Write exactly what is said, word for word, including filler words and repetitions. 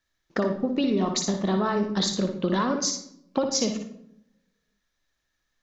que ocupi llocs de treball estructurals pot ser